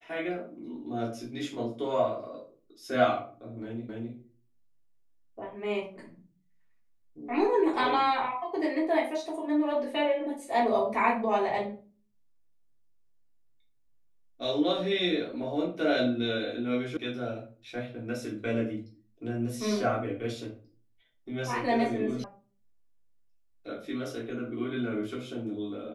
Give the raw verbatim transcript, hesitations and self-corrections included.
حاجة ما تسيبنيش ملطوع ساعة، فاهماني؟ فهماك. عموما انا طيب. اعتقد ان انت ما ينفعش تاخد منه رد فعل الا لما تساله او تعاتبه على الاقل. والله، ما هو انت ال- اللي ما بيشوف كده، عشان احنا الناس البلدي، احنا الناس امم. الشعب يا باشا. في مثل احلى كده ناس الناس. بيقول في مثل كده بيقول اللي ما بيشوفش ان